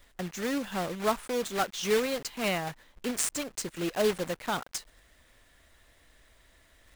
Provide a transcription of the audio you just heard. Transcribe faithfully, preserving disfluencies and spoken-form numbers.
and drew her ruffled, luxuriant hair instinctively over the cut.